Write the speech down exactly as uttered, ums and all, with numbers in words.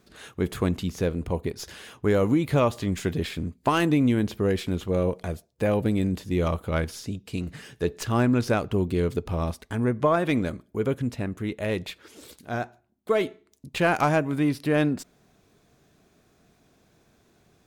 with twenty-seven pockets. We are recasting tradition, finding new inspiration as well as delving into the archives, seeking the timeless outdoor gear of the past and reviving them with a contemporary edge. Uh, great chat I had with these gents.